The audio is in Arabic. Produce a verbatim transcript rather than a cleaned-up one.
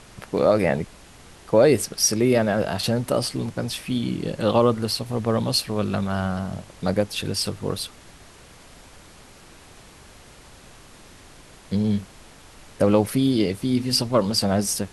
اه يعني كويس، بس ليه يعني؟ عشان انت اصلا ما كانش في غرض للسفر برا مصر، ولا ما ما جاتش لسه الفرصة؟ امم. طب لو في في في سفر مثلا عايز تسافر